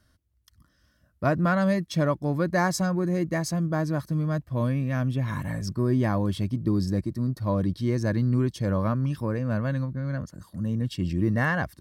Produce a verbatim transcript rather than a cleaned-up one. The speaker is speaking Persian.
بعد منم هی چرا قوه دستم بود، هی دستم بعضی وقتا میومد پایین، همینجا هر از گاهی یواشکی دزدکی تو اون تاریکی یه ذره نور چراغم میخوره، این من نگاه میکنم مثلا خونه اینا چه جوری نرفت.